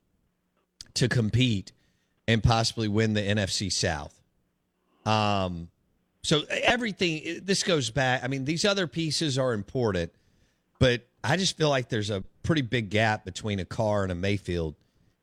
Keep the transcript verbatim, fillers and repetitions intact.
to compete and possibly win the N F C South. Um, so everything, this goes back. I mean, these other pieces are important, but I just feel like there's a pretty big gap between a Carr and a Mayfield